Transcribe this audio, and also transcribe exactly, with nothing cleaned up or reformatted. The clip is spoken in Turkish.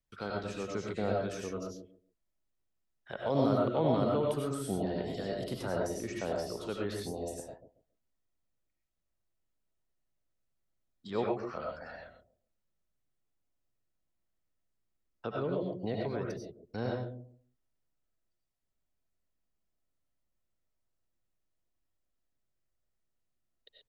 Türk arkadaş olur, çocukken arkadaş olur. Ha, onlarla, onlarla oturursun yani. Yani iki tanesi, üç tanesi oturabilirsin neyse. Yok kanka ya. Tabii oğlum, niye kabul edeyim? He.